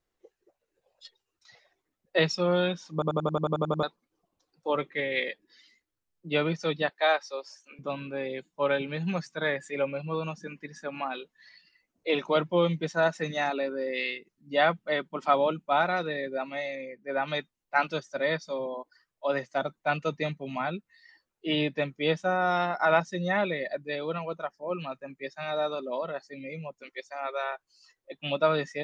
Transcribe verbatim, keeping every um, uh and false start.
Eso es porque yo he visto ya casos donde por el mismo estrés y lo mismo de uno sentirse mal, el cuerpo empieza a dar señales de ya, eh, por favor, para de darme, de darme tanto estrés o, o de estar tanto tiempo mal y te empieza a dar señales de una u otra forma, te empiezan a dar dolor a sí mismo, te empiezan a dar, eh, como estaba diciendo,